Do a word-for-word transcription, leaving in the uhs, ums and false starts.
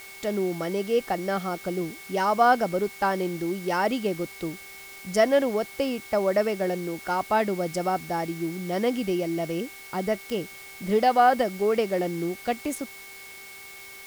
ದುಷ್ಟನು ಮನೆಗೇ ಕನ್ನ ಹಾಕಲು ಯಾವಾಗ ಬರುತ್ತಾನೆಂದು ಯಾರಿಗೆ ಗೊತ್ತು? ಜನರು ಒತ್ತೆಯಿಟ್ಟ ಒಡವೆಗಳನ್ನು ಕಾಪಾಡುವ ಜವಾಬ್ದಾರಿಯು ನನಗಿದೆಯಲ್ಲವೇ? ಅದಕ್ಕೆ ದೃಢವಾದ ಗೋಡೆಗಳನ್ನು ಕಟ್ಟಿಸು